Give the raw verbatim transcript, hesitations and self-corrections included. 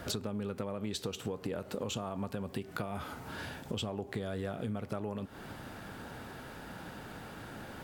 Katsotaan, millä tavalla viisitoistavuotiaat osaa matematiikkaa, osaa lukea ja ymmärtää luonnon.